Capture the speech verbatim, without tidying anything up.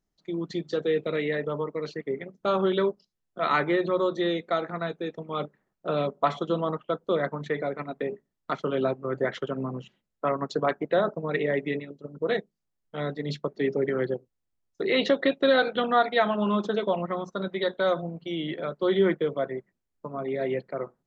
কি উচিত যাতে তারা এআই ব্যবহার করা শেখে, কিন্তু তা হইলেও আহ, আগে ধরো যে কারখানাতে তোমার আহ পাঁচশো জন মানুষ লাগতো, এখন সেই কারখানাতে আসলে লাগবে হয়তো একশো জন মানুষ। কারণ হচ্ছে বাকিটা তোমার এআই দিয়ে নিয়ন্ত্রণ করে আহ, জিনিসপত্রই তৈরি হয়ে যাবে। তো এইসব ক্ষেত্রে আর জন্য আর কি আমার মনে হচ্ছে যে কর্মসংস্থানের দিকে একটা হুমকি আহ, তৈরি হইতে পারে তোমার এআই এর কারণে।